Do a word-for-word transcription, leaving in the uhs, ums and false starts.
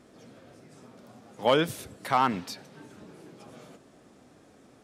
Rolf Kahnt.